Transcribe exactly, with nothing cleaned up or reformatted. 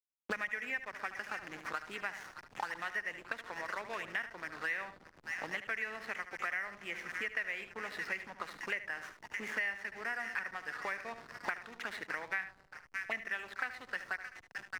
la mayoría por faltas administrativas, además de delitos como robo y narcomenudeo. En el periodo se recuperaron diecisiete vehículos y seis motocicletas y se aseguraron armas de fuego, cartuchos y droga. Entre los casos destacan